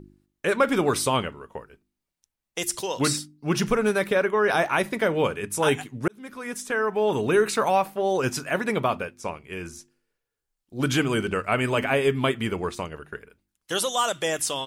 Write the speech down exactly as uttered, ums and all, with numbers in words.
It might be the worst song ever recorded. It's close. Would, would you put it in that category? I, I think I would. It's like, I, rhythmically it's terrible. The lyrics are awful. It's everything about that song is legitimately the dirt. I mean, like, I, it might be the worst song ever created. There's a lot of bad songs